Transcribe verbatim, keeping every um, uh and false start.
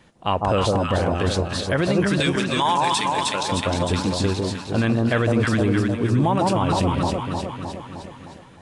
our personal brand business. Everything to do with marketing personal brand businesses, and then everything to do with monetizing it.